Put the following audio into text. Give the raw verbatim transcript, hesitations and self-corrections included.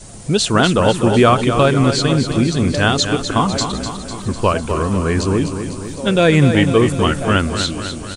Miss Randolph would be occupied in the same pleasing task with Constance, replied Durham lazily, and I envied both my friends.